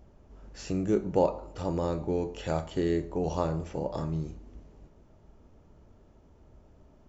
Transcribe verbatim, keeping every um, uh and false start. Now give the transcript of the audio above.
Sigurd bought Tamago Kake Gohan For Amie